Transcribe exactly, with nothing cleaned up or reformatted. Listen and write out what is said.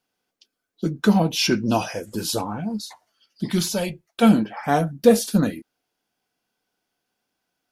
The gods should not have desires, because they don't have destiny.